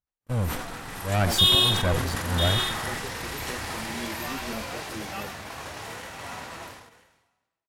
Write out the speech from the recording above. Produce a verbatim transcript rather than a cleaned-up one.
Oh, well, I suppose that was alright.